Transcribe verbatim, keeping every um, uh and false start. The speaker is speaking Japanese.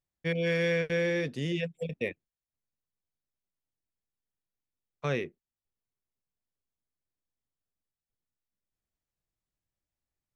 へえ、ディーエヌエー で。はい。